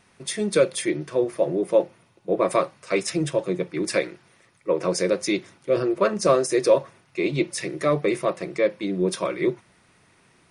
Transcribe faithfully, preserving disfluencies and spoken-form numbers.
穿着全套防護服，冇辦法睇清楚佢嘅表情。路透社得知，楊恆均撰寫咗幾頁呈交俾法庭嘅辯護材料，